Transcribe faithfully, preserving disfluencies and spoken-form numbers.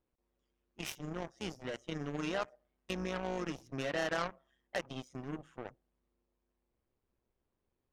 Icennu tizlatin n wiyaḍ imi ur yezmir ara ad yesnulfu.